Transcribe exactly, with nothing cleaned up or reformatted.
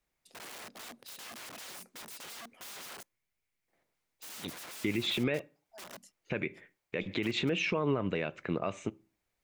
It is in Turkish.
Gelişime, evet. tabii ya, gelişime şu anlamda yatkın aslında.